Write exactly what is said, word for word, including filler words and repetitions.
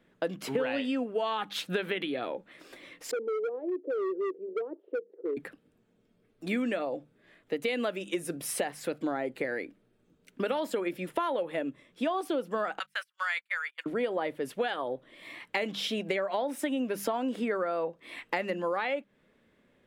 until right. you watch the video. So Mariah Carey, if you watch Schitt's Creek, you know that Dan Levy is obsessed with Mariah Carey. But also, if you follow him, he also is more obsessed with Mariah Carey in real life as well. And she, they're all singing the song Hero, and then Mariah